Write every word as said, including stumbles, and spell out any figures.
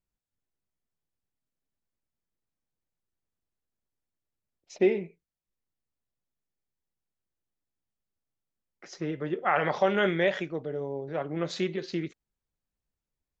Sí, sí, pues yo- a lo mejor no en México, pero en algunos sitios sí.